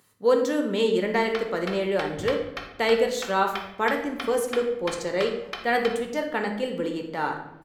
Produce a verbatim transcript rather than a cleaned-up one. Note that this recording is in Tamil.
ஒன்று மே இரண்டாயிரத்து பதினேழு அன்று, டைகர் ஷ்ராஃப் படத்தின் ஃபர்ஸ்ட் லுக் போஸ்டரை தனது ட்விட்டர் கணக்கில் வெளியிட்டார்.